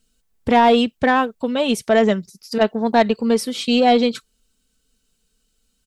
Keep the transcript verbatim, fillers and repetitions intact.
pra ir pra comer isso. Por exemplo, se tu tiver com vontade de comer sushi, aí a gente